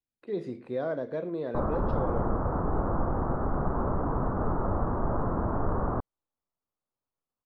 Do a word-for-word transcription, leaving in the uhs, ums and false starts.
¿Qué decís? ¿Que haga la carne a la plancha o al horno?